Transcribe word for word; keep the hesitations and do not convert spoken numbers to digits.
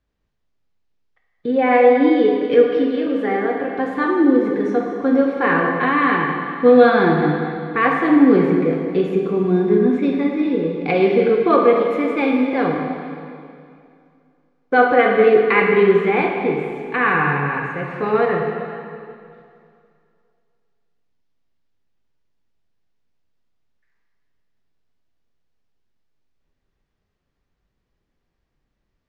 E aí eu queria usar ela para passar música, só que quando eu falo, ah, fulana, passa música, esse comando eu não sei fazer. Aí eu fico, pô, pra que que você serve então? Só pra abrir, abrir os apps? Ah, sai fora.